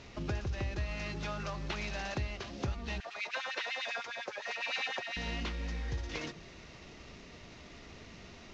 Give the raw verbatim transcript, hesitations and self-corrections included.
Perderé, yo lo cuidaré, yo te cuidaré, bebé.